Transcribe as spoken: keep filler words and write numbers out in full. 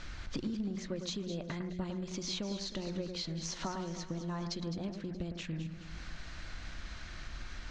The evenings were chilly, and by Missus Scholl's directions, fires were lighted in every bedroom.